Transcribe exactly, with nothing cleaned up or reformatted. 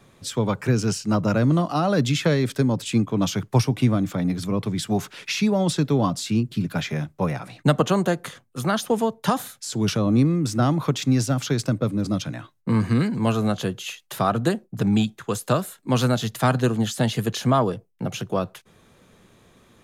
Słowa kryzys nadaremno, ale dzisiaj w tym odcinku naszych poszukiwań fajnych zwrotów i słów siłą sytuacji kilka się pojawi. Na początek, znasz słowo tough? Słyszę o nim, znam, choć nie zawsze jestem pewny znaczenia. Mhm, może znaczyć twardy, the meat was tough. Może znaczyć twardy również w sensie wytrzymały, na przykład